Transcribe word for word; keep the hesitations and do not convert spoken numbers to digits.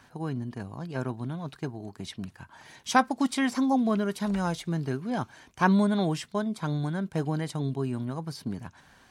하고 있는데요. 여러분은 어떻게 보고 계십니까? 샤프 구칠삼공 번으로 참여하시면 되고요. 단문은 오십 원, 장문은 백 원의 정보 이용료가 붙습니다.